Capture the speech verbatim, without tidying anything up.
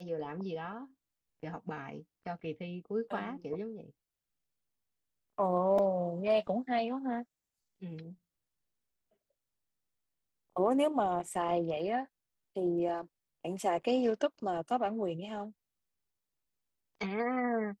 vừa làm gì đó, vừa học bài cho kỳ thi cuối khóa, ừ. kiểu giống vậy. Ồ, nghe cũng hay quá ha. Ừ. Ủa nếu mà xài vậy á thì à, bạn xài cái YouTube mà có bản quyền hay không? À,